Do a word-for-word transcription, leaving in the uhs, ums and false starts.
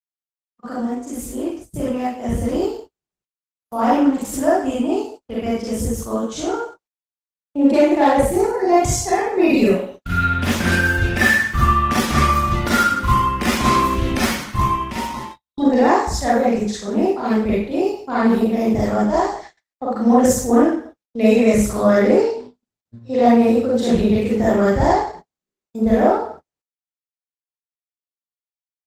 ఒక మంచి స్వీట్ సేమియా కేసరి ఫైవ్ మినిట్స్లో దీన్ని ప్రిపేర్ చేసేసుకోవచ్చు. ఇంకేం కావాల్సి లెట్స్ స్టార్ట్ వీడియో. ముందుగా స్టవ్ వెలిగించుకొని పాన్ పెట్టి పాన్ హీట్ అయిన తర్వాత ఒక మూడు స్పూన్ నెయ్యి వేసుకోవాలి. ఇలా నెయ్యి కొంచెం హీట్ ఎక్కిన తర్వాత ఇందులో